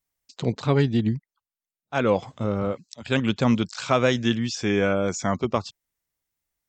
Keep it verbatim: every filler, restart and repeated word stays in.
Ton travail d'élu? Alors, heu, rien que le terme de travail d'élu, c'est, heu, c'est un peu particulier.